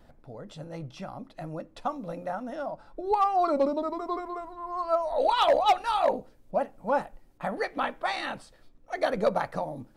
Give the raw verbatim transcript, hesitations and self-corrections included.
porch, and they jumped and went tumbling down the hill. Whoa! Whoa! Oh no! What? What? I ripped my pants! I got to go back home.